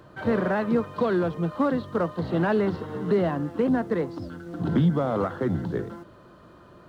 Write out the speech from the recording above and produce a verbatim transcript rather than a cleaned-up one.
Radio con los mejores profesionales de Antena tres. ¡Viva la gente!